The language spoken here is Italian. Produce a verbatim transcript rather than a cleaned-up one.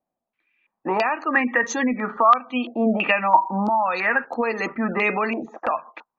Le argomentazioni più forti indicano Moir, quelle più deboli Scott.